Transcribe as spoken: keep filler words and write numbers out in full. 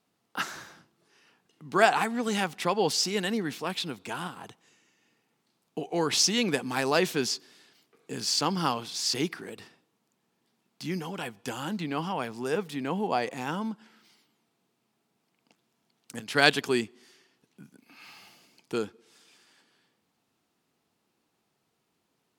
Brett, I really have trouble seeing any reflection of God or, or seeing that my life is, is somehow sacred. Do you know what I've done? Do you know how I've lived? Do you know who I am? And tragically, the,